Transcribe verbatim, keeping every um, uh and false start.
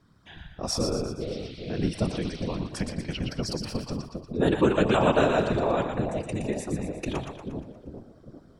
Alltså, jag litar inte riktigt på en tekniker som inte kan stoppa fötterna. Men du borde vara glad att du har en tekniker som är glad.